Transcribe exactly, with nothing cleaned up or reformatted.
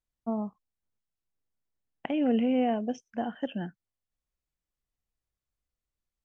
اه. ايوه اللي هي بس ده اخرنا.